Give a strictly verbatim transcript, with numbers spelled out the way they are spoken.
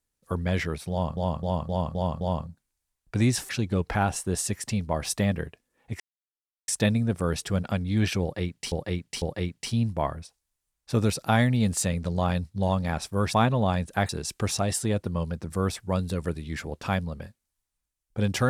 or measures long, long, long, long, long, long. But these actually go past this sixteen bar standard, extending the verse to an unusual eighteen bars. So there's irony in saying the line long-ass verse final lines axis precisely at the moment the verse runs over the usual time limit. But in terms